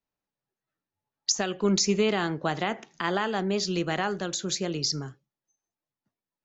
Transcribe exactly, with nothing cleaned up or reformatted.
Se'l considera enquadrat a l'ala més liberal del socialisme.